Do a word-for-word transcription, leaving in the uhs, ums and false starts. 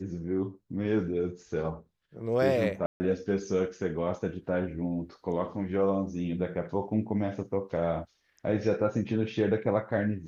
viu? Meu Deus do céu. Não Você é? juntar ali as pessoas que você gosta de estar junto, coloca um violãozinho, daqui a pouco um começa a tocar. Aí você já tá sentindo o cheiro daquela carnezinha